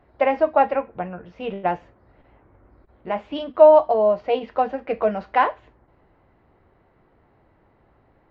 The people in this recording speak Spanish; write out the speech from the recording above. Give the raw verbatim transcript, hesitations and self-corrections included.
tres o cuatro, bueno, sí, las, las cinco o seis cosas que conozcas,